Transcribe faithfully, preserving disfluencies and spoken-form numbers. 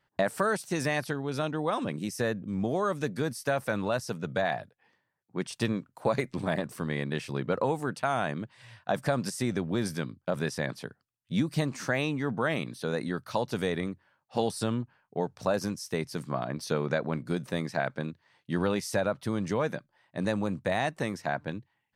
At first, his answer was underwhelming. He said more of the good stuff and less of the bad, which didn't quite land for me initially. But over time, I've come to see the wisdom of this answer. You can train your brain so that you're cultivating wholesome or pleasant states of mind so that when good things happen, you're really set up to enjoy them. And then when bad things happen,